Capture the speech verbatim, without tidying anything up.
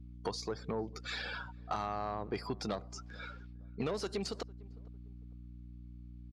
poslechnout a vychutnat. No, zatímco ta